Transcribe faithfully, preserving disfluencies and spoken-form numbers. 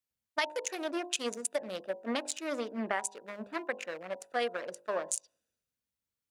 Like the trinity of cheeses that make it, the mixture is eaten best at room temperature when its flavor is fullest.